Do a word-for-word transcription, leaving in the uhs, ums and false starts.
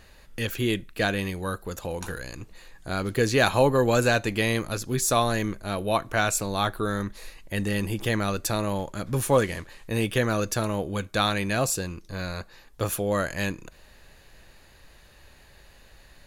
if he had got any work with Holger in. Uh, because, yeah, Holger was at the game. As we saw him uh, walk past in the locker room, and then he came out of the tunnel uh, before the game. And then he came out of the tunnel with Donnie Nelson uh, before. And